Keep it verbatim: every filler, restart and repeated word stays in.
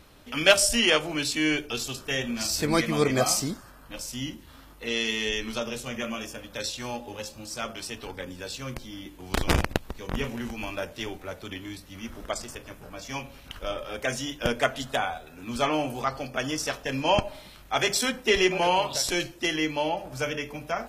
Merci à vous, monsieur Sostène. C'est moi qui vous remercie. Merci. Et nous adressons également les salutations aux responsables de cette organisation qui, vous ont, qui ont bien voulu vous mandater au plateau de News T V pour passer cette information euh, quasi euh, capitale. Nous allons vous raccompagner certainement avec cet élément, cet élément. Vous avez des contacts?